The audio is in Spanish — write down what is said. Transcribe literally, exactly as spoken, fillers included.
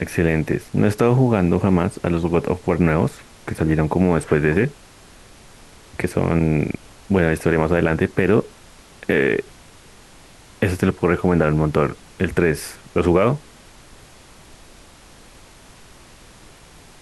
Excelentes. No he estado jugando jamás a los God of War nuevos que salieron como después de ese, que son, bueno, la historia más adelante, pero eh, eso te lo puedo recomendar un montón. El tres, ¿lo has jugado?